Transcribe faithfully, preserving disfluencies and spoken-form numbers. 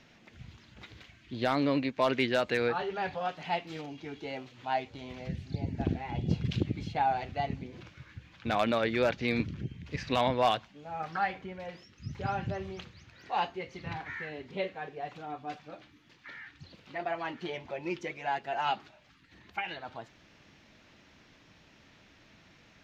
यंगों की पार्टी जाते हुए। आज मैं बहुत हैप्पी हूँ क्योंकि my team is win the match Peshawar दरबी। No know your team Islamabad. No my team is Peshawar दरबी। बहुत ही अच्छी तरह से ढेर कर दिया इस्लामाबाद को, नंबर वन टीम को नीचे गिराकर आप फाइनल में पहुंचे।